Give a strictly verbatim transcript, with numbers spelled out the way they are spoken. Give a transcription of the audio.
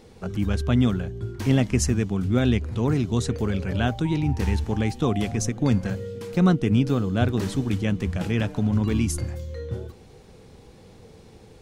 narrativa española, en la que se devolvió al lector el goce por el relato y el interés por la historia que se cuenta, que ha mantenido a lo largo de su brillante carrera como novelista.